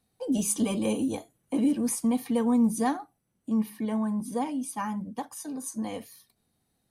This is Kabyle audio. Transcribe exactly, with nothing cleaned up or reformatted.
Igislalay, avirus n afla wanza, influenza yesɛan ddeqs n leṣnaf.